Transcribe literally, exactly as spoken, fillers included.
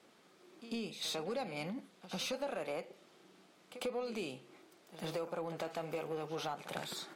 I, segurament, això de raret, què vol dir? Es deu preguntar també algú de vosaltres.